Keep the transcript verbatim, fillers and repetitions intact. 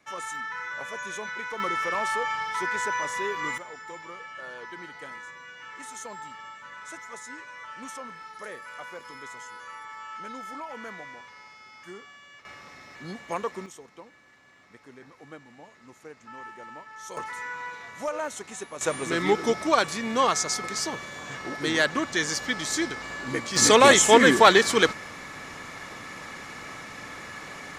fois-ci. En fait, ils ont pris comme référence ce qui s'est passé le vingt octobre euh, deux mille quinze. Ils se sont dit, cette fois-ci, nous sommes prêts à faire tomber Sassou. Mais nous voulons au même moment que, nous, pendant que nous sortons, mais que les, au même moment, nos frères du Nord également sortent. Voilà ce qui s'est passé à Brazzaville. Mais Mokoko a dit non à Sassou Nguesso. Mais il y a d'autres esprits du Sud mais, qui mais sont là, ils font, il faut aller sur les...